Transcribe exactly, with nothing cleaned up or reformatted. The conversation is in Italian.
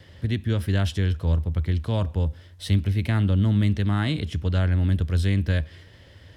per di più affidarsi del corpo, perché il corpo, semplificando, non mente mai e ci può dare nel momento presente